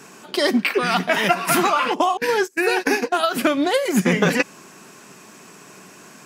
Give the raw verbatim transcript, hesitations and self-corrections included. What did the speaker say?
fucking Christ. What was that? That was amazing.